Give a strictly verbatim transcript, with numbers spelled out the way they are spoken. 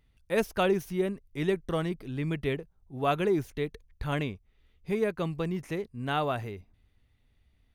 एसकाळीसीएन electronic limited, Wagle estate, Thane हे या कंपनीचे नाव आहे.